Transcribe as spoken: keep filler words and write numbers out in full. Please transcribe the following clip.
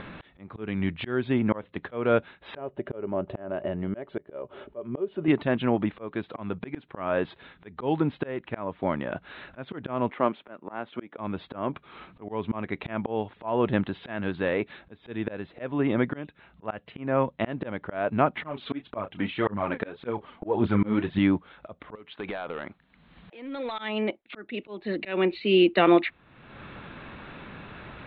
including New Jersey, North Dakota, South Dakota, Montana, and New Mexico. But most of the attention will be focused on the biggest prize, the Golden State, California. That's where Donald Trump spent last week on the stump. The World's Monica Campbell followed him to San Jose, a city that is heavily immigrant, Latino, and Democrat. Not Trump's sweet spot, to be sure, Monica. So what was the mood as you approached the gathering? In the line for people to go and see Donald Trump